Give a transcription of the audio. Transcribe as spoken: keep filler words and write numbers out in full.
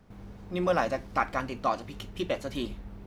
นี่เมื่อไหร่จะตัดการติดต่อจากพี่พี่เป็ดสักที